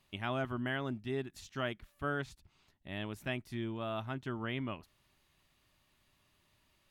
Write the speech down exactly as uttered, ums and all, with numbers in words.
However, Maryland did strike first, and it was thanks to uh, Hunter Ramos.